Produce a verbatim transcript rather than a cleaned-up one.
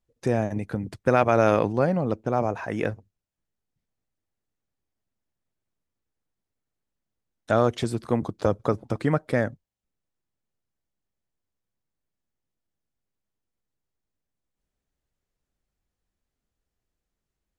يعني كنت بتلعب على اونلاين ولا بتلعب على الحقيقة؟ اه، تشيز دوت كوم. كنت كنت تقييمك كام؟